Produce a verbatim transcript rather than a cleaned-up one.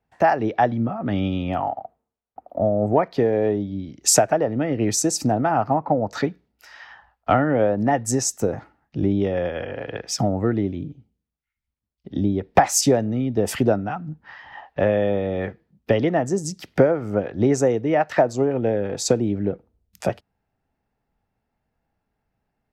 Tal et Alima, ben, on, on voit que Satal et Alima ils réussissent finalement à rencontrer un euh, nadiste, les, euh, si on veut, les, les, les passionnés de Freedom-Nad. Euh, ben, les nadistes disent qu'ils peuvent les aider à traduire le, ce livre-là. Fait que